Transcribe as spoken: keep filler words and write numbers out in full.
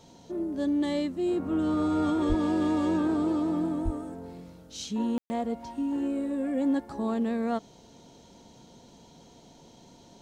the navy blue. She had a tear in the corner of